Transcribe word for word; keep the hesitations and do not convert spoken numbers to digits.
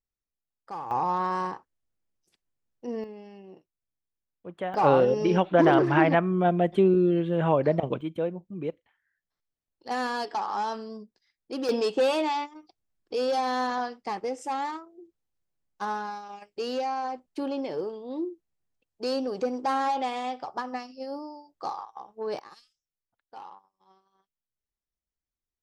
Có ừm, Ôi cha, có ở đi học Đà Nẵng hai năm mà, mà chứ hỏi Đà Nẵng có chi chơi mà không biết. à, có ừm, đi biển Mỹ Khê nè, đi uh, Cảng Tiên Sa, à, đi uh, Chùa Linh Ứng, đi núi Thần Tài nè, có Ban Đà Hưu, có Hội An, có